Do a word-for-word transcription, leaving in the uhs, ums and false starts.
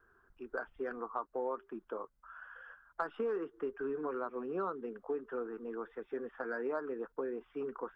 y hacían los aportes y todo. Ayer este, tuvimos la reunión de encuentro de negociaciones salariales después de cinco